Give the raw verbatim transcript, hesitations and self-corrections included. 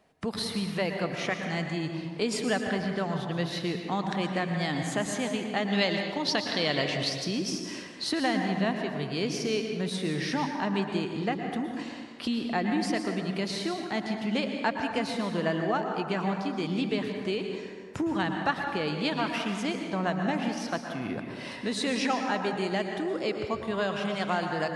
poursuivait comme chaque lundi et sous la présidence de M. André Damien sa série annuelle consacrée à la justice. Ce lundi vingt février, c'est M. Jean-Amédée Latou qui a lu sa communication intitulée « Application de la loi et garantie des libertés pour un parquet hiérarchisé dans la magistrature ». M. Jean-Amédée Latou est procureur général de la